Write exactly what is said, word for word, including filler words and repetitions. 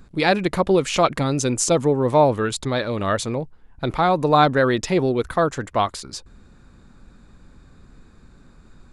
We added a couple of shotguns and several revolvers to my own arsenal, and piled the library table with cartridge boxes.